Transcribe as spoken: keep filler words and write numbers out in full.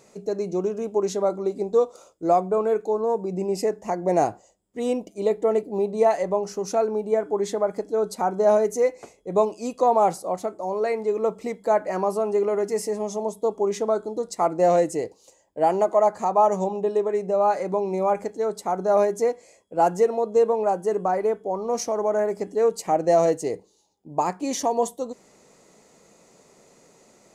ইত্যাদি জরুরি পরিষেবাগুলি কিন্তু লকডাউনের কোনো বিধিনিষেধ থাকবে না। প্রিন্ট, ইলেকট্রনিক মিডিয়া এবং সোশ্যাল মিডিয়ার পরিষেবার ক্ষেত্রেও ছাড় দেওয়া হয়েছে এবং ই কমার্স অর্থাৎ অনলাইন যেগুলো ফ্লিপকার্ট, অ্যামাজন যেগুলো রয়েছে সে সমস্ত পরিষেবা কিন্তু ছাড় দেওয়া হয়েছে। রান্না করা খাবার হোম ডেলিভারি দেওয়া এবং নেওয়ার ক্ষেত্রেও ছাড় দেওয়া হয়েছে। রাজ্যের মধ্যে এবং রাজ্যের বাইরে পণ্য সরবরাহের ক্ষেত্রেও ছাড় দেওয়া হয়েছে। বাকি সমস্ত